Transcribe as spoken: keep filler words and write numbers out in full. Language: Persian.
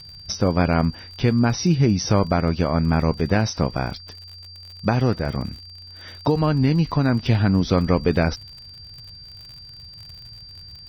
دست آورم که مسیح عیسی برای آن مرا به دست آورد. برادران، گمان نمی کنم که هنوز آن را به دست